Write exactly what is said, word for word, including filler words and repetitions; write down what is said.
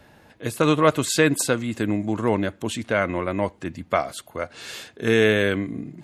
È stato trovato senza vita in un burrone a Positano la notte di Pasqua. Eh,